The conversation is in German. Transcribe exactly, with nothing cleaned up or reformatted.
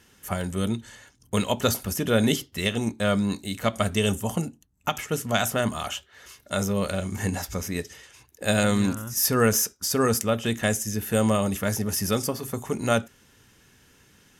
fallen würden. Und ob das passiert oder nicht, deren, ähm, ich glaube, deren Wochenabschluss war erstmal im Arsch. Also, ähm, wenn das passiert. Ähm, ja. Cirrus, Cirrus Logic heißt diese Firma und ich weiß nicht, was die sonst noch so für Kunden hat.